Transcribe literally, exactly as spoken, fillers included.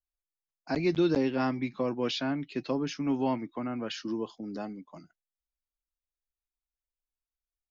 اگه دو دقیقه هم بیکار باشن کتابشونو وا میکنن و شروع به خوندن میکنن